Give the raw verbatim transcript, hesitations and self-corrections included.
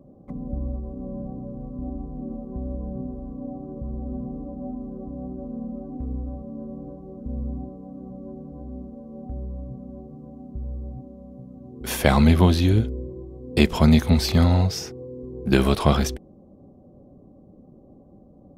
Fermez vos yeux et prenez conscience de votre respiration.